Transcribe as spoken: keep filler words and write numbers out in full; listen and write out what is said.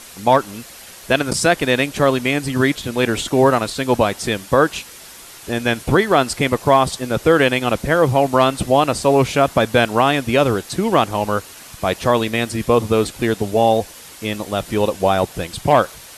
Martin. Then in the second inning, Charlie Manzi reached and later scored on a single by Tim Birch. And then three runs came across in the third inning on a pair of home runs. One, a solo shot by Ben Ryan. The other, a two-run homer by Charlie Manzi. Both of those cleared the wall in left field at Wild Things Park.